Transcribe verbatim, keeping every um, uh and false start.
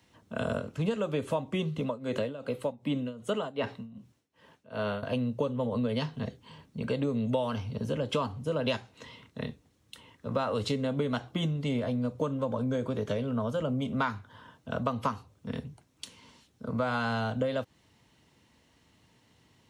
À, thứ nhất là về form pin thì mọi người thấy là cái form pin rất là đẹp. À, anh Quân và mọi người nhé. Đấy, những cái đường bò này rất là tròn, rất là đẹp. Đấy. Và ở trên bề mặt pin thì anh Quân và mọi người có thể thấy là nó rất là mịn màng, à, bằng phẳng. Đấy. Và đây là